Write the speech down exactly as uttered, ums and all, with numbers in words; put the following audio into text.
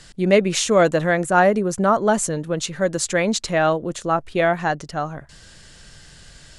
You may be sure that her anxiety was not lessened when she heard the strange tale which Lapierre had to tell her.